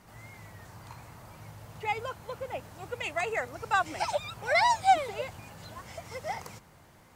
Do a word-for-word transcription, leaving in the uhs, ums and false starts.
Jay, look, look at me. Look at me, right here. Look above me. What is it? You see it?